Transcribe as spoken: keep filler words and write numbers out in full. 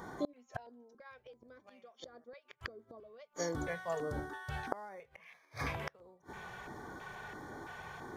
Whose um gram is Matthew dot Shadrake. Go follow it. And go follow it. Alright. Cool.